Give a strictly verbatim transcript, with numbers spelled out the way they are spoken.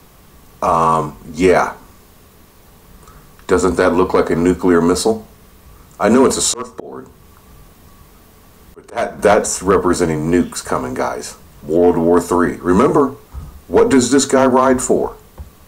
Um, yeah. Doesn't that look like a nuclear missile? I know it's a surfboard, but that that's representing nukes coming, guys. World War Three. Remember, what does this guy ride for?